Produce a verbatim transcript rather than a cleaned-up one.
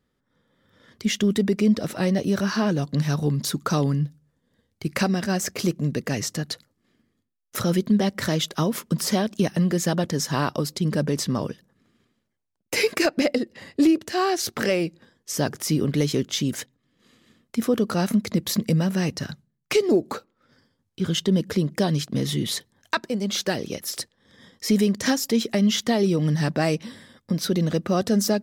Die Stute beginnt auf einer ihrer Haarlocken herumzukauen. Die Kameras klicken begeistert. Frau Wittenberg kreischt auf und zerrt ihr angesabbertes Haar aus Tinkerbells Maul. »Tinkerbell liebt Haarspray«, sagt sie und lächelt schief. Die Fotografen knipsen immer weiter. »Genug!« Ihre Stimme klingt gar nicht mehr süß. »Ab in den Stall jetzt!« Sie winkt hastig einen Stalljungen herbei und zu den Reportern sagt